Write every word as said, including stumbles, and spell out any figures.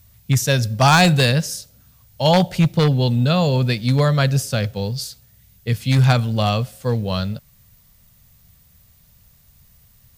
He says, by this, all people will know that you are my disciples if you have love for one